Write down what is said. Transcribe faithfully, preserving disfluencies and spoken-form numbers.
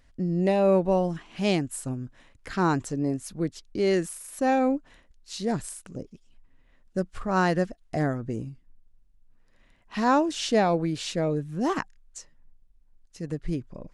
noble, handsome countenance, which is so justly the pride of Araby. How shall we show that to the people?